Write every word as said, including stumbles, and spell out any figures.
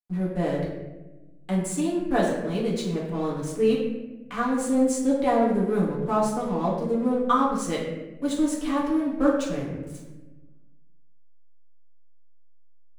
her bed, and seeing presently that she had fallen asleep, Allison slipped out of the room across the hall to the room opposite, which was Catherine Bertrand's.